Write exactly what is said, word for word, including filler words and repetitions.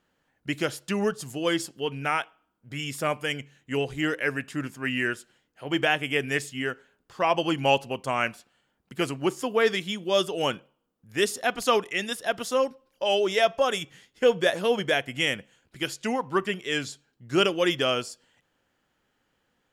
because Stewart's voice will not be something you'll hear every two to three years. He'll be back again this year, probably multiple times, because with the way that he was on this episode, in this episode, oh yeah, buddy, he'll be, he'll be back again, because Stewart Brooking is good at what he does.